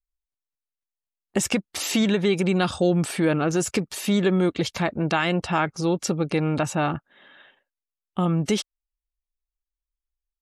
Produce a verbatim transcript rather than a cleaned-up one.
Es gibt viele Wege, die nach Rom führen. Also es gibt viele Möglichkeiten, deinen Tag so zu beginnen, dass er ähm, dich